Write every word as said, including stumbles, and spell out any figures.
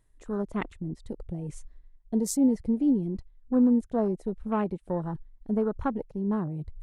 sexual attachment took place, and as soon as convenient, women's clothes were provided for her, and they were publicly married.